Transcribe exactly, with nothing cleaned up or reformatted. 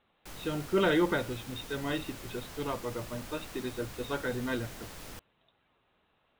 See on kõle jubedus, mis tema esituses kõlab aga fantastiliselt ja sageli naljakalt.